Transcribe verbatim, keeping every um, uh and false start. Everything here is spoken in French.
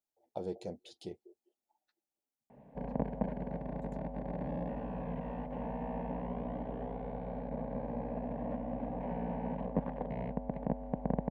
avec un piquet.